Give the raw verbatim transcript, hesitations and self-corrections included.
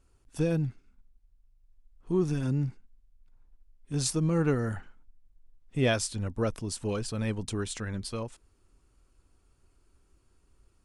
Then, who then is the murderer? He asked in a breathless voice, unable to restrain himself.